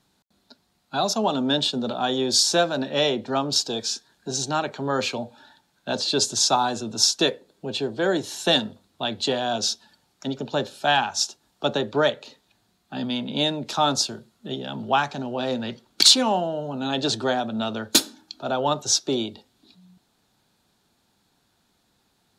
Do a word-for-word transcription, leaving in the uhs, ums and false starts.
I also want to mention that I use seven A drumsticks. This is not a commercial. That's just the size of the stick, which are very thin, like jazz, and you can play it fast, but they break. I mean, in concert, I'm whacking away and they, and then I just grab another, but I want the speed.